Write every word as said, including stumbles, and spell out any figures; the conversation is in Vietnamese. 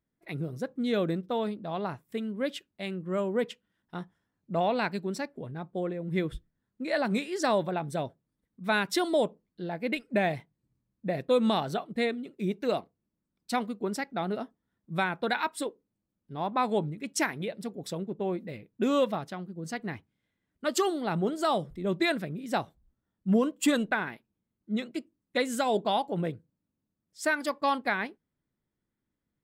ảnh hưởng rất nhiều đến tôi, đó là Think Rich and Grow Rich. À, đó là cái cuốn sách của Napoleon Hill, nghĩa là nghĩ giàu và làm giàu. Và chương một là cái định đề để tôi mở rộng thêm những ý tưởng trong cái cuốn sách đó nữa. Và tôi đã áp dụng, nó bao gồm những cái trải nghiệm trong cuộc sống của tôi để đưa vào trong cái cuốn sách này. Nói chung là muốn giàu thì đầu tiên phải nghĩ giàu. Muốn truyền tải những cái, cái giàu có của mình sang cho con cái